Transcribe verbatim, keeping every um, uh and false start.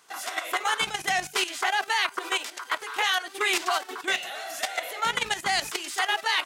Say my name is M C, shout out back to me. At the count of three, one, two, three. Say my name is M C, shout out back